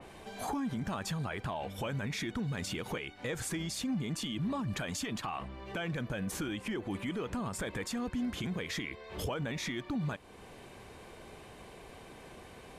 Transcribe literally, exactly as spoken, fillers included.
欢迎大家来到淮南市动漫协会 F C 新年季漫展现场。担任本次乐舞娱乐大赛的嘉宾评委是淮南市动漫。